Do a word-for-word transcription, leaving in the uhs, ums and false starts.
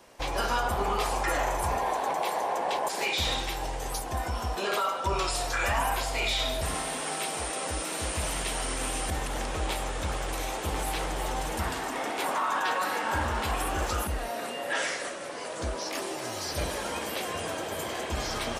Lebak Bulus Grab Station. Lebak Bulus Grab Station.